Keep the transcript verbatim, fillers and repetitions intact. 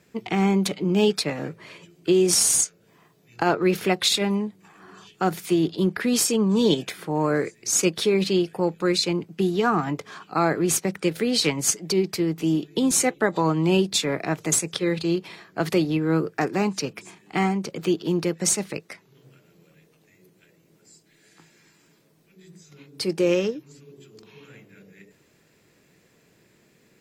And NATO is a reflection of the increasing need for security cooperation beyond our respective regions due to the inseparable nature of the security of the Euro-Atlantic and the Indo-Pacific. Today,